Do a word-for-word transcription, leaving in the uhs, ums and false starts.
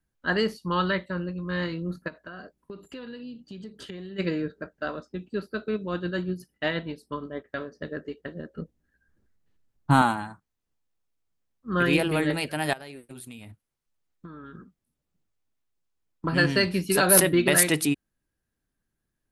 अरे small light का मतलब कि मैं यूज करता खुद के मतलब कि चीजें खेलने का यूज करता बस, क्योंकि उसका कोई बहुत ज्यादा यूज है नहीं स्मॉल लाइट का, वैसे अगर देखा जाए तो। हाँ, ना ही रियल बिग वर्ल्ड में लाइट। इतना ज्यादा यूज नहीं है। हम्म। बस ऐसे हम्म। किसी का अगर सबसे बिग बेस्ट लाइट। चीज।